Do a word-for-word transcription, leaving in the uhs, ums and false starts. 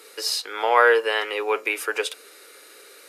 is more than it would be for just